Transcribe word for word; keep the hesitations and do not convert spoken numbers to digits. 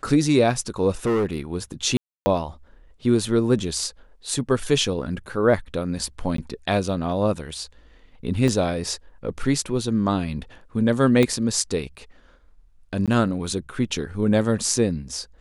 ecclesiastical authority was the chief of all. He was religious, superficial, and correct on this point as on all others. In his eyes, a priest was a mind who never makes a mistake. A nun was a creature who never sins.